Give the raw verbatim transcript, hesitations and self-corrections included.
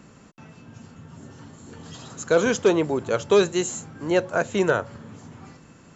скажи что нибудь а что здесь нет афина